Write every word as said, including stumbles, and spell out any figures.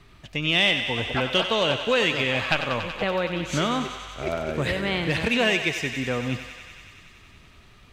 Tenía él, porque explotó todo después de que agarró. Está buenísimo. ¿No? Ay, ¿de arriba de qué se tiró?